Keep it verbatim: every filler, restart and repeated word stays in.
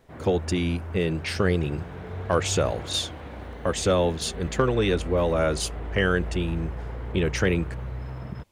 difficulty in training ourselves, ourselves internally, as well as parenting, you know, training